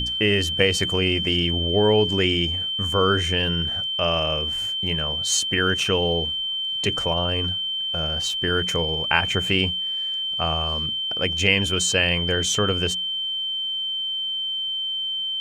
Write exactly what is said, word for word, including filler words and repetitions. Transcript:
is basically the worldly version of, you know, spiritual decline, uh, spiritual atrophy. Um, like James was saying, there's sort of this